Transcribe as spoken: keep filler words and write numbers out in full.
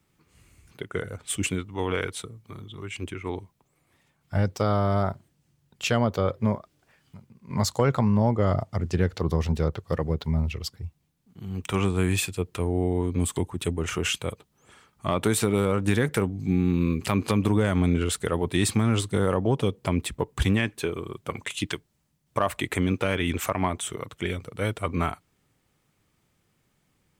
такая сущность добавляется. Это очень тяжело. А это... Чем это... Ну, насколько много арт-директор должен делать такой работы менеджерской? Тоже зависит от того, насколько у тебя большой штат. А, то есть арт-директор, там, там другая менеджерская работа. Есть менеджерская работа, там типа принять там, какие-то правки, комментарии, информацию от клиента. Да, это одна.